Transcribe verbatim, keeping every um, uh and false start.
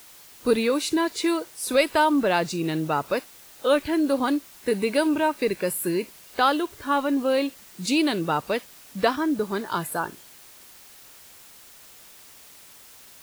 पुरयोशना छ श्वेतांबराजीनन बापत ٲٹھن دۄہن تہٕ دِگمبرا فرقس سۭتۍ تعلق تھاون وٲلۍ جینن باپت دہن دۄہن آسان۔